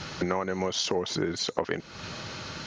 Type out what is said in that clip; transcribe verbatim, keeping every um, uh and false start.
anonymous sources of information.